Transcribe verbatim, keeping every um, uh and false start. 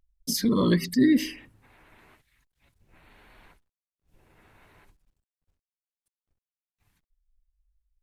So, richtig.